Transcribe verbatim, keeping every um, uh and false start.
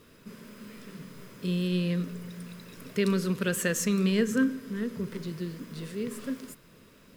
E temos um processo em mesa, né, com pedido de vista.